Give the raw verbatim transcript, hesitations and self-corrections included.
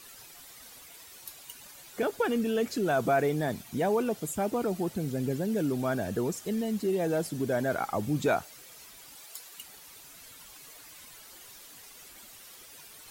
Kamfanin dillancin labarai N A N ya wallafa sabon rahoton zanga-zangar lumana da wasu 'yan Najeriya za su gudanar a Abuja.